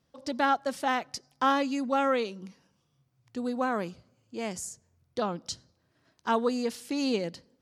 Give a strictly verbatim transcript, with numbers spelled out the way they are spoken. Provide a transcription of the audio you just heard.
talked about the fact, are you worrying? Do we worry? Yes. Don't. Are we afeared?